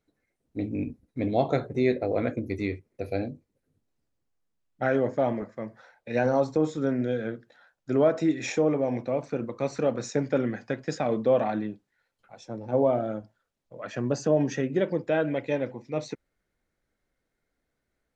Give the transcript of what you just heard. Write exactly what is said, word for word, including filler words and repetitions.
من من مواقع كتير او اماكن كتير، انت فاهم. ايوه فاهمك فاهم. يعني قصدي تقصد ان دلوقتي الشغل بقى متوفر بكثرة، بس انت اللي محتاج تسعى وتدور عليه. عشان هو عشان بس هو مش هيجيلك وانت قاعد مكانك، وفي نفس